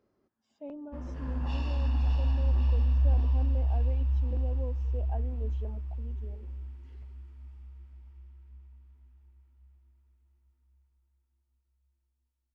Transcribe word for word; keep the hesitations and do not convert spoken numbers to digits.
Famous ni inkuru yanditsemo ngo rizamuhame abe ikimenya bose abinyujije mu kuririmba.